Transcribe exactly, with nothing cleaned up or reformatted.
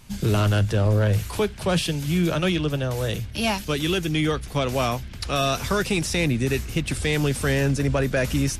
Lana Del Rey. Quick question. You, I know you live in L A. Yeah. But you lived in New York for quite a while. Uh, Hurricane Sandy, did it hit your family, friends, anybody back east?